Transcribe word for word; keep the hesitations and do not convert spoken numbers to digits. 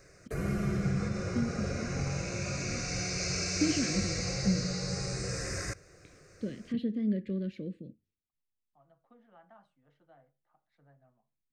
宾士兰州，嗯，对，它是在那个州的首府。哦，那昆士兰大学是在它是在那儿吗？